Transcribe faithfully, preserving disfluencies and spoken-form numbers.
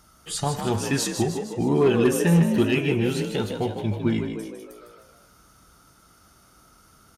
San Francisco, we were listening to reggae music and smoking weed.